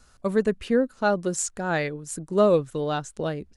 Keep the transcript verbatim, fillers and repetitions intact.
Over the pure cloudless sky was the glow of the last light.